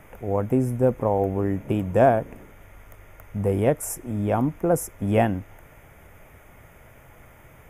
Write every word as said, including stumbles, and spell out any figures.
what is the probability that the x m plus n